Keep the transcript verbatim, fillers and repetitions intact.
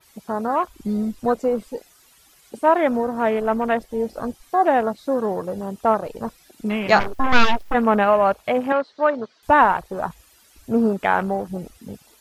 sanoa. Mm. Mutta siis sarjamurhaajilla monesti just on todella surullinen tarina. Niin. Ja on semmoinen olo, että ei he olisi voinut päätyä mihinkään muuhun